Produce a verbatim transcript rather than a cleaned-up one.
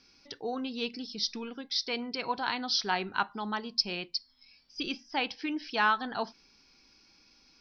ohne jegliche Stuhlrückstände oder einer Schleimabnormalität. Sie ist seit fünf Jahren auf